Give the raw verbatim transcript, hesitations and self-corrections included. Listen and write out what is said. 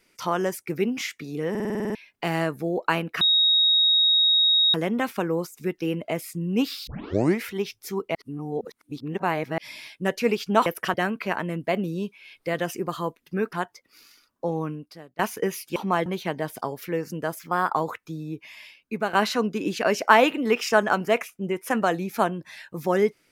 tolles Gewinnspiel, äh, wo ein Kalender verlost wird, den es nicht höflich zu erwähnen dabei. Natürlich noch jetzt Danke an den Benny, der das überhaupt möglich hat. Und äh, das ist ja mal nicht das Auflösen. Das war auch die Überraschung, die ich euch eigentlich schon am sechsten Dezember liefern wollte.